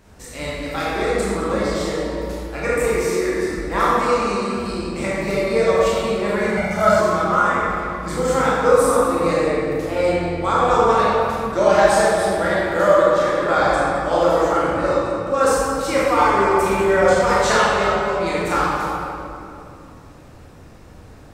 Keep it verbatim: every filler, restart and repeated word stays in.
And if I get into a relationship, I gotta take it serious. Now I'm getting have the idea of cheating never even crossed in my mind. Because we're trying to build something together. And why would I want to go have sex with some random girl and jeopardize all that we're trying to build? Plus, she a five-year-old teen girl, she might chop me up and put me in the top.